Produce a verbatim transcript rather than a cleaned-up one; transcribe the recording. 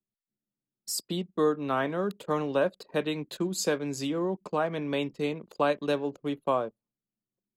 Speedbird Niner, turn left heading two seven zero, climb and maintain flight level three five.